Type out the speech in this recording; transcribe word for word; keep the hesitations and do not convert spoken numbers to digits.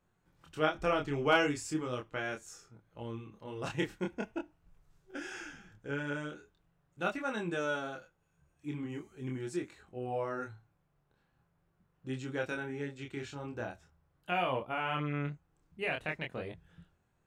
Tarantino very similar paths on on life. uh, not even in the in mu in music, or did you get any education on that? Oh, um, yeah, technically.